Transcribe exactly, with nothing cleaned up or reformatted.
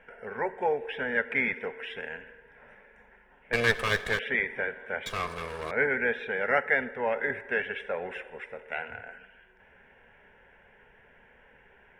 rukoukseen ja kiitokseen. Ennen kaikkea siitä, että saamme olla yhdessä ja rakentua yhteisestä uskosta tänään.